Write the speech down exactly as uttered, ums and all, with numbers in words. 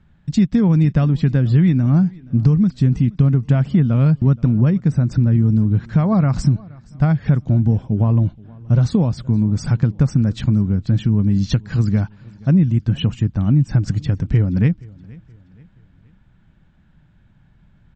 Chitewoni Talushida Jivina, Dormant Genti, Don of Dahila, what them wake as Sansana Yunu, Kawa Raxen, Tahar Combo, Wallon, Rasoaskunu, Sakal Tassan Chanuga, Janshu Majik Kazga, and a little Shoshetan in Samskicha the Payonre.